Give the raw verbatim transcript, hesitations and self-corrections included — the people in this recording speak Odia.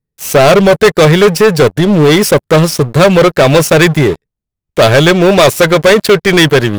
ସାର୍ ମତେ କହିଲେ ଯେ ଯଦି ମୁଁ ଏଇ ସପ୍ତାହ ସୁଦ୍ଧା ମୋର କାମ ସାରି ଦିଏ, ତାହେଲେ ମୁଁ ମାସକ ପାଇଁ ଛୁଟି ନେଇପାରିବି।